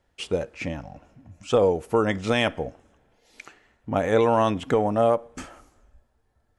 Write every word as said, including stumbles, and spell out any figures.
that channel. So for an example, my aileron's going up,